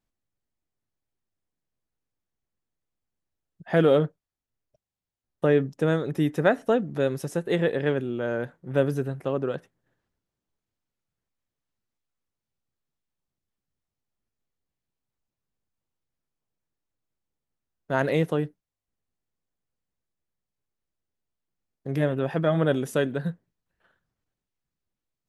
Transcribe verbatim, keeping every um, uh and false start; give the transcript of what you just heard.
حلو قوي. طيب تمام، انت تابعتي طيب مسلسلات ايه غير غير ذا ريزيدنت لغايه دلوقتي؟ عن ايه طيب؟ جامد، بحب عموما الستايل ده.